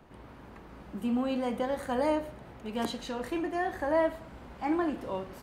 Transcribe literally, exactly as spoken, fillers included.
דימוי לדרך הלב, בגלל שכשהולכים בדרך הלב אין מה לטעות.